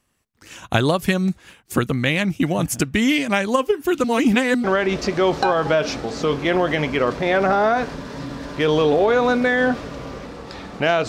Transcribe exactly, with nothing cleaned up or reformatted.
I love him for the man he wants to be, and I love him for the man. Ready to go for our vegetables. So again, we're going to get our pan hot, get a little oil in there. Now,